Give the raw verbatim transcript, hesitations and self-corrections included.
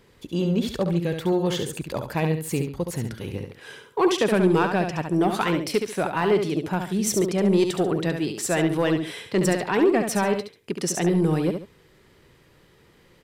ihn nicht obligatorisch, es gibt auch keine zehn Prozent Regel. Und Stefanie Markert hat noch einen Tipp für alle, die in Paris mit der Metro unterwegs sein wollen. Denn seit einiger Zeit gibt es eine neue